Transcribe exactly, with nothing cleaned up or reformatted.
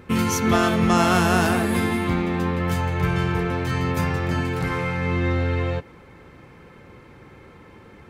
Ease my mind.